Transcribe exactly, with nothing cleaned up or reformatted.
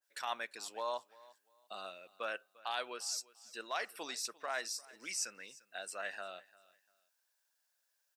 comic as well. Uh, but I was delightfully surprised recently as I uh,